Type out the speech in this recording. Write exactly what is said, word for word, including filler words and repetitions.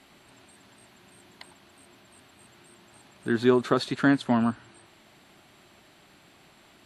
There's the old trusty transformer.